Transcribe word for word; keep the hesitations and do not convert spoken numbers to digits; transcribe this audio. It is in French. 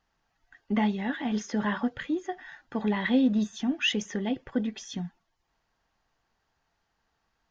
D'ailleurs, elle sera reprise pour la réédition chez Soleil Productions.